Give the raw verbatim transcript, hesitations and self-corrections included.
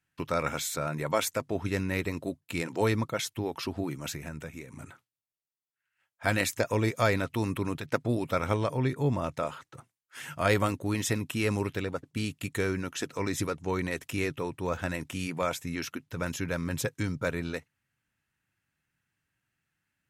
tarhassaan ja vastapuhjenneiden kukkien voimakas tuoksu huimasi häntä hieman. Hänestä oli aina tuntunut, että puutarhalla oli oma tahto, aivan kuin sen kiemurtelevat piikkiköynnökset olisivat voineet kietoutua hänen kiivaasti jyskyttävän sydämensä ympärille